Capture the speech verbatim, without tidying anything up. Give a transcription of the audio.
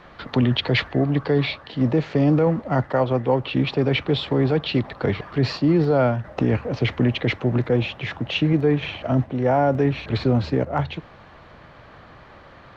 políticas públicas que defendam a causa do autista e das pessoas atípicas. Precisa ter essas políticas públicas discutidas, ampliadas, precisam ser articuladas.